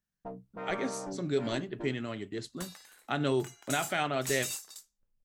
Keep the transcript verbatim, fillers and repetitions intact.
I guess some good money, depending on your discipline. I know when I found out that